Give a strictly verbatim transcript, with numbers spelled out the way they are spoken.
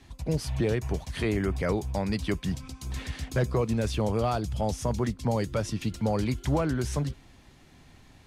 conspiré pour créer le chaos en Éthiopie. La coordination rurale prend symboliquement et pacifiquement l'étoile. Le syndicat